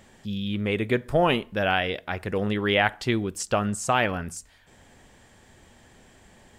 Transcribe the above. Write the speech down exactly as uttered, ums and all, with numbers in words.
he made a good point that I, I could only react to with stunned silence.